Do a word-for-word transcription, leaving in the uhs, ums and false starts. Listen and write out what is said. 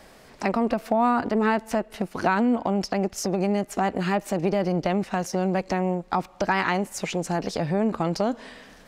Dann kommt er vor dem Halbzeitpfiff ran und dann gibt es zu Beginn der zweiten Halbzeit wieder den Dämpfer, als Nürnberg dann auf drei eins zwischenzeitlich erhöhen konnte.